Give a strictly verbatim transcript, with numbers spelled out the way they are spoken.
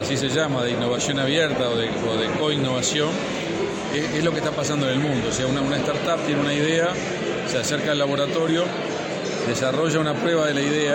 Así se llama, de innovación abierta o de, o de co-innovación, es, es lo que está pasando en el mundo. O sea, una, una startup tiene una idea, se acerca al laboratorio, desarrolla una prueba de la idea,